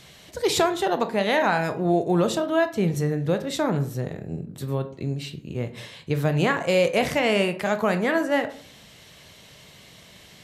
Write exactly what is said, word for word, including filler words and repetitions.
זה ראשון שלו בקריירה, הוא, הוא לא שר דואטים, זה דואט ראשון, זה, זה ועוד עם מישהי יווניה. איך קרה כל העניין הזה?